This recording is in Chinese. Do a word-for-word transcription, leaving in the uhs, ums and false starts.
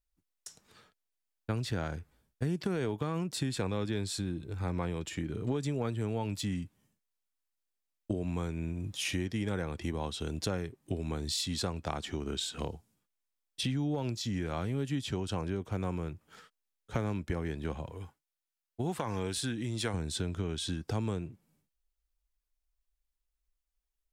想起来，哎，对，我刚刚其实想到一件事，还蛮有趣的。我已经完全忘记我们学弟那两个体保生在我们系上打球的时候，几乎忘记了啊，因为去球场就看他们看他们表演就好了。我反而是印象很深刻的是，他们